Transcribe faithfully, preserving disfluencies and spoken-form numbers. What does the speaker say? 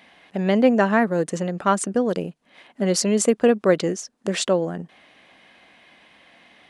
and mending the high roads is an impossibility, and as soon as they put up bridges, they're stolen.